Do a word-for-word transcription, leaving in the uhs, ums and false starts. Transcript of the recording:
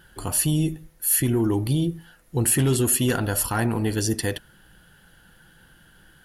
Geographie, Philologie und Philosophie an der Freien Universität